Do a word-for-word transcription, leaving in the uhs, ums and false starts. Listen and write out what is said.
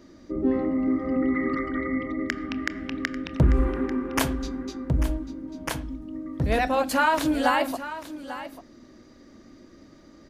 Reportagen live